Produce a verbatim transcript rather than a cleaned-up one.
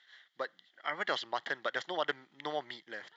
but I remember there was mutton, but there's no other no more meat left.